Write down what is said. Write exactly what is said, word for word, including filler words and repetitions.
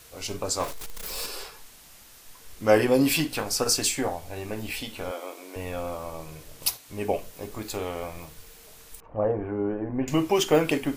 J'aime pas ça. Mais elle est magnifique, hein, ça c'est sûr. Elle est magnifique, euh, mais euh, mais bon, écoute. Euh, ouais, je, mais je me pose quand même quelques